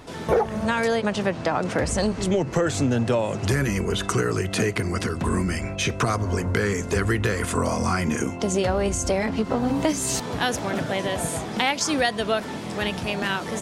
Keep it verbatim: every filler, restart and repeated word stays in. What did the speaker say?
Not really much of a dog person. He's more person than dog. Denny was clearly taken with her grooming. She probably bathed every day for all I knew. Does he always stare at people like this? I was born to play this. I actually read the book when it came out.